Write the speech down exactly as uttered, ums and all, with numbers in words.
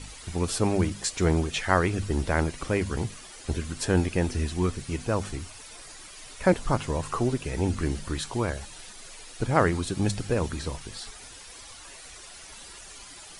interval of some weeks during which Harry had been down at Clavering and had returned again to his work at the Adelphi, Count Pateroff called again in Bloomsbury Square, but Harry was at Mister Beilby's office.